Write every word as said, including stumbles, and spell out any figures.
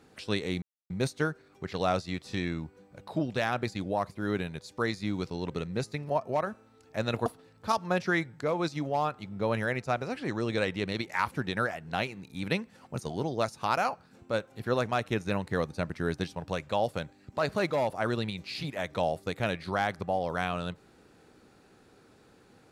actually a mister, which allows you to uh, cool down, basically walk through it, and it sprays you with a little bit of misting wa water. And then, of course, complimentary, go as you want. You can go in here anytime. It's actually a really good idea, maybe after dinner at night in the evening when it's a little less hot out. But if you're like my kids, they don't care what the temperature is. They just want to play golf. And by play golf, I really mean cheat at golf. They kind of drag the ball around and then